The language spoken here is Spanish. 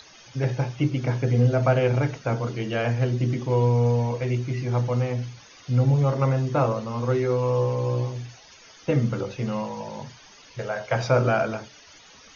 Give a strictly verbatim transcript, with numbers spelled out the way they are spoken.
de estas típicas que tienen la pared recta, porque ya es el típico edificio japonés no muy ornamentado, no rollo templo, sino que la casa, la, la